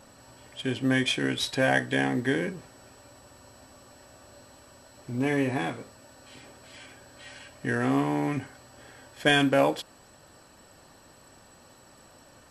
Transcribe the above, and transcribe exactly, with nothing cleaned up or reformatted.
Just make sure it's tagged down good. And there you have it. Your own fan belt.